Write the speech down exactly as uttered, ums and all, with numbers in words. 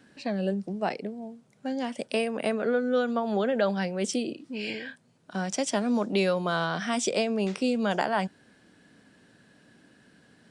Chắc chắn là Linh cũng vậy đúng không? Vâng ạ, à, thì em em vẫn luôn luôn mong muốn được đồng hành với chị. Ừ. À, chắc chắn là một điều mà hai chị em mình khi mà đã là